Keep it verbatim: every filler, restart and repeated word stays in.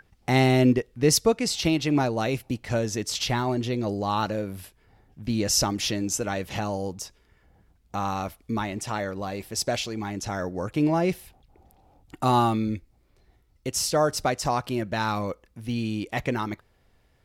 And this book is changing my life because it's challenging a lot of the assumptions that I've held uh, my entire life, especially my entire working life. Um, it starts by talking about the economic.